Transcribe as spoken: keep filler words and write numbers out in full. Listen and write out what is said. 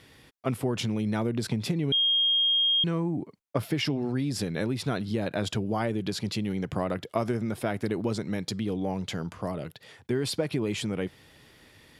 unfortunately, now they're discontinuing. No official reason, at least not yet, as to why they're discontinuing the product, other than the fact that it wasn't meant to be a long-term product. There is speculation that I